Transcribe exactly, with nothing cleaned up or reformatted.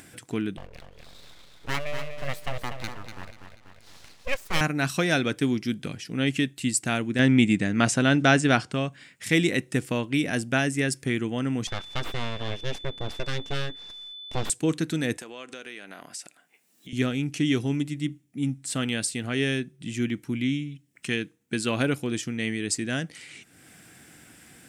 تو کل دنیا. سرنخ‌های البته وجود داشت. اونایی که تیزتر بودن میدیدن. مثلا بعضی وقتا خیلی اتفاقی از بعضی از پیروان مشخص آرایش میپرسیدن که پاسپورتتون اعتبار داره یا نه مثلا. یا اینکه یهو میدیدی این سانیاسین‌های جولی پولی که به ظاهر خودشون نمیرسیدن